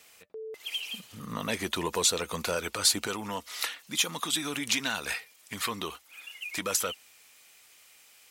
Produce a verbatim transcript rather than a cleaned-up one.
Non è che tu lo possa raccontare, passi per uno, diciamo così, originale. In fondo, ti basta